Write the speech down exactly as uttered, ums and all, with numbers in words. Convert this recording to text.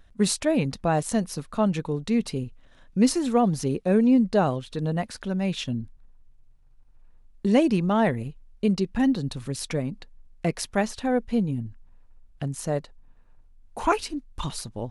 Restrained by a sense of conjugal duty, Missus Romsey only indulged in an exclamation. Lady Myrie, independent of restraint, expressed her opinion, and said, "Quite impossible.